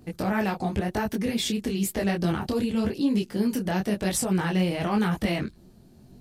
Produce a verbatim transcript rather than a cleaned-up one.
electorale a completat greșit listele donatorilor, indicând date personale eronate.